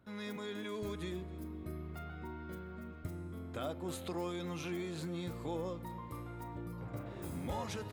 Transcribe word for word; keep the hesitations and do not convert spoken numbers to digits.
Мы люди, так устроен жизненный ход. Может,